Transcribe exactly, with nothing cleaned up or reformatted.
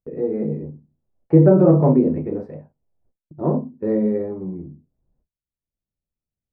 eh, ¿qué tanto nos conviene que lo sea? ¿No? Eh,